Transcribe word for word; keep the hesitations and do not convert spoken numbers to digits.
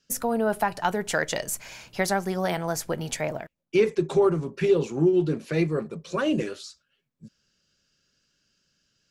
It's going to affect other churches. Here's our legal analyst, Whitney Traylor. If the Court of Appeals ruled in favor of the plaintiffs,